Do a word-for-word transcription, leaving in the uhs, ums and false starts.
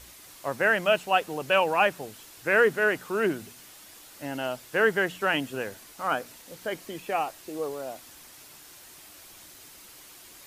are very much like the Lebel rifles. Very, very crude and uh, very, very strange there. All right, let's take a few shots, see where we're at.